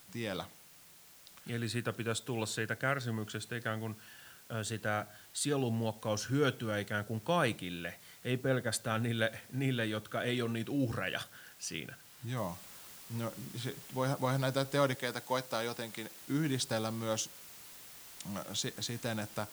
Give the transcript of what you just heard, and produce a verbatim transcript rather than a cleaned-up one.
tiellä. Eli siitä pitäisi tulla siitä kärsimyksestä ikään kuin sitä sielunmuokkaushyötyä ikään kuin kaikille, ei pelkästään niille, niille jotka ei ole niitä uhreja siinä. Joo. No, se, voihan näitä teodikeita koittaa jotenkin yhdistellä myös siten, että